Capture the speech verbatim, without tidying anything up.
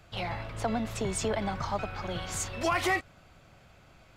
Here, someone sees you and they'll call the police. Why can't